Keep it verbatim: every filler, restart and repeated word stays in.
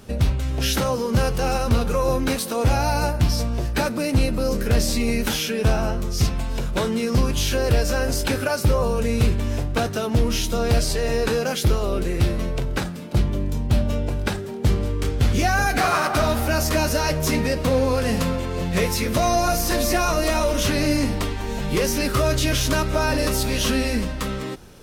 Что луна там огромнее в сто раз, как бы ни был красив Шираз, он не лучше рязанских раздолий, потому что я севера, что ли. Я готов рассказать тебе поле, эти волосы взял я у ржи, если хочешь на палец вяжи.